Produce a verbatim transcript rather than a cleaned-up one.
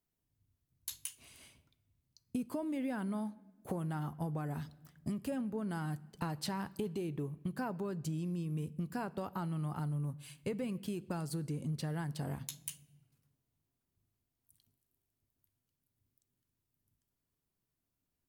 Iko mmiri anọ kwụ na ọgbara. Nke mbụ na-acha edo edo, nke abụọ dị ime ime, nke atọ anụnụ anụnụ, ebe nke ikpeazụ dị nchara nchara.